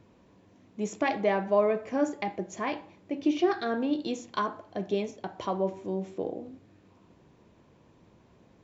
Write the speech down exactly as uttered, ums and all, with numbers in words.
despite their voracious appetite the kitchen army is up against a powerful foe